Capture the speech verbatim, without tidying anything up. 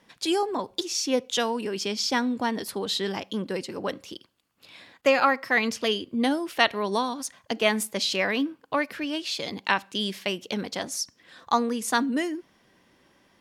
只有某一些州有一些相关的措施来应对这个问题。There are currently no federal laws against the sharing or creation of deepfake images. Only some move